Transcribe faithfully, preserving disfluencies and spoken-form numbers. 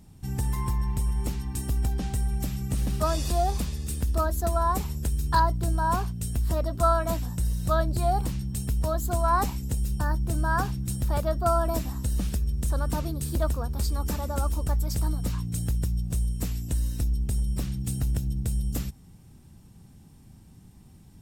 Bonjour, bonsoir, à demain, forever. Bonjour, bonsoir, à demain, forever. その度にひどく私の体は枯渇したのだ。